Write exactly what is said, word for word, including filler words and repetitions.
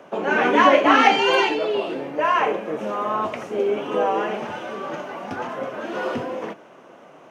Dai, dai, dai! Dai! No, sì, dai.